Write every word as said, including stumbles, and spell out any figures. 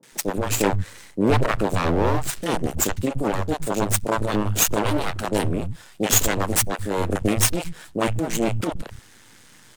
właśnie nie brakowało wtedy przed kilku laty, tworząc program szkolenia Akademii jeszcze na Wyspach Brytyjskich, no i później tutaj.